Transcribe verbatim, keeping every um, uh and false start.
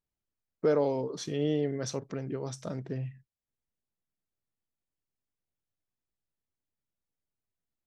pero sí me sorprendió bastante.